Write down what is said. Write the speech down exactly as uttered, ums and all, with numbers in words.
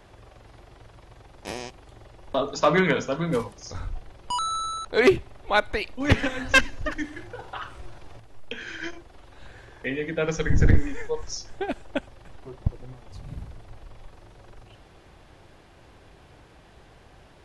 Stabil nggak? Stabil nggak? Wih, mati. Wih, anjing. Kayaknya kita harus sering-sering di box.